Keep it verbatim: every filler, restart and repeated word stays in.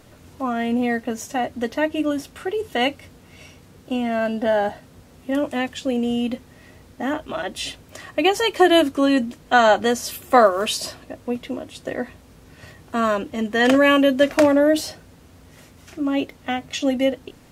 line here because ta the tacky glue is pretty thick, and uh, you don't actually need that much. I guess I could have glued uh, this first. Got way too much there. Um, and then rounded the corners. Might actually be